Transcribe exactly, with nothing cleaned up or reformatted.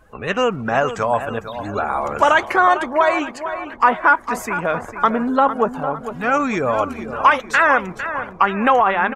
It'll melt off in a few hours. But I can't wait! I have to see her. I'm in love with her. No, you're not. I am! I know I am.